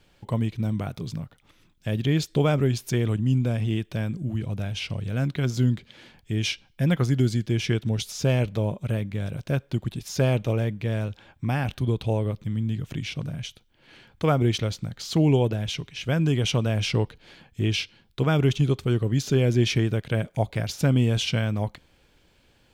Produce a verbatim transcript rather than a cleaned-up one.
amik nem változnak. Egyrészt továbbra is cél, hogy minden héten új adással jelentkezzünk, és ennek az időzítését most szerda reggelre tettük, úgyhogy szerda reggel már tudod hallgatni mindig a friss adást. Továbbra is lesznek szólóadások és vendéges adások, és továbbra is nyitott vagyok a visszajelzéseitekre, akár személyesen, akár